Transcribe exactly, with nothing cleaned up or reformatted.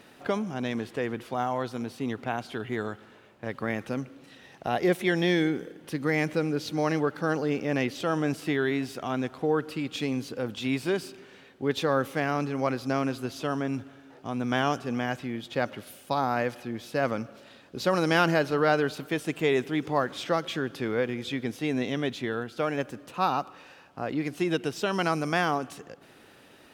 Welcome. My name is David Flowers. I'm a senior pastor here at Grantham. Uh, if you're new to Grantham this morning, we're currently in a sermon series on the core teachings of Jesus, which are found in what is known as the Sermon on the Mount in Matthew chapter five through seven. The Sermon on the Mount has a rather sophisticated three-part structure to it, as you can see in the image here. Starting at the top, uh, you can see that the Sermon on the Mount